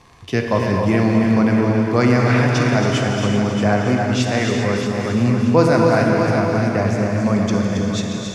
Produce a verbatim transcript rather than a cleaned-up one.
که غافلگیرمون میکنه و گاهی هم هرچی تلاش میکنیم و درهای بیشتری رو باز میکنیم بازم تعلیم تحولی در ذهن ما ایجاد نمیشه.